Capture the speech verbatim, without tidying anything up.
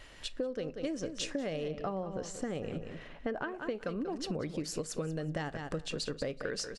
Building is a trade all the same, and I think a much more useless one than that of butchers or bakers.